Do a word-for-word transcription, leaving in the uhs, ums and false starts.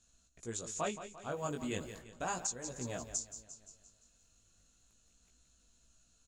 If there's a fight, I want to be in it. Bats or anything else.